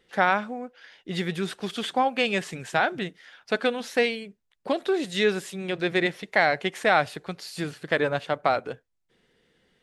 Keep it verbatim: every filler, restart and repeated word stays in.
carro e dividir os custos com alguém, assim, sabe? Só que eu não sei quantos dias, assim, eu deveria ficar. O que que você acha? Quantos dias eu ficaria na Chapada?